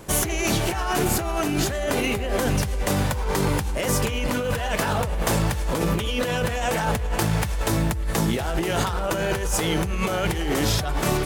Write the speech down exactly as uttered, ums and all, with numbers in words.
sich ganz ungeniert. Es geht nur bergauf und nie mehr bergab. Ja, wir haben es immer geschafft.